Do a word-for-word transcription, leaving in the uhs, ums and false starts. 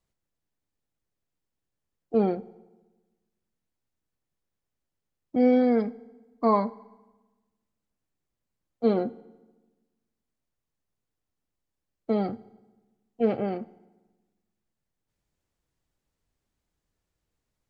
응. 음, 어, 응, 응, 응, 응.